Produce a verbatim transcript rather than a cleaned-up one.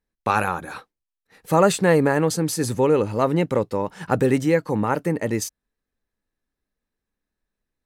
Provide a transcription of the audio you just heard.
Paráda. Falešné jméno jsem si zvolil hlavně proto, aby lidi jako Martin Edison